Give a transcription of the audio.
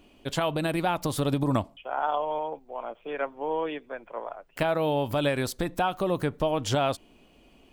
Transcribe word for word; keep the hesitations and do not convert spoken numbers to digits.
Ciao, ben arrivato su Radio Bruno. Ciao, buonasera a voi e ben trovati. Caro Valerio, spettacolo che poggia